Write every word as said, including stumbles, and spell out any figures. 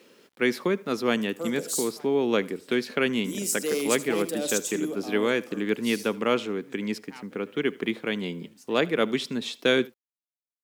происходит название от немецкого слова «лагерь», то есть хранение, так как лагерь, в отличие от ели, дозревает или вернее дображивает при низкой температуре при хранении. Лагерь обычно считают